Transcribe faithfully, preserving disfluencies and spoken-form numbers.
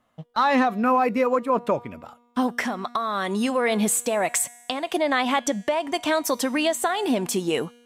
I have no idea what you're talking about. Oh, come on. You were in hysterics. Anakin and I had to beg the council to reassign him to you.